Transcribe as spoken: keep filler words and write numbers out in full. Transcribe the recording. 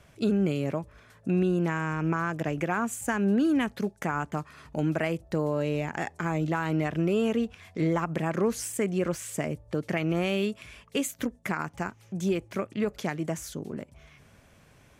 in nero. Mina magra e grassa, mina truccata, ombretto e eyeliner neri, labbra rosse di rossetto, trenei e struccata dietro gli occhiali da sole.